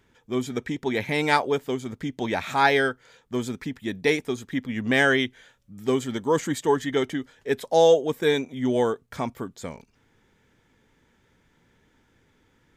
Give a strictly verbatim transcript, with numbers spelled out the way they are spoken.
Those are the people you hang out with. Those are the people you hire. Those are the people you date. Those are the people you marry. Those are the grocery stores you go to. It's all within your comfort zone.